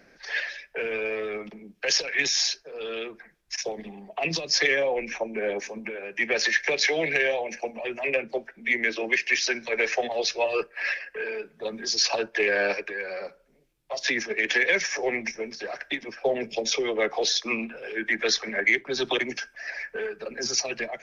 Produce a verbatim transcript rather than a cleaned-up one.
äh, besser ist äh, vom Ansatz her und von der, von der Diversifikation her und von allen anderen Punkten, die mir so wichtig sind bei der Fondsauswahl, äh, dann ist es halt der, der passive E T F, und wenn der aktive Fonds trotz höherer Kosten äh, die besseren Ergebnisse bringt, äh, dann ist es halt der